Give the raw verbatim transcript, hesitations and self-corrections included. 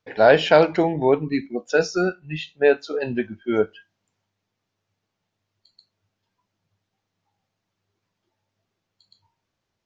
Bei Gleichschaltung wurden die Prozesse nicht mehr zu Ende geführt.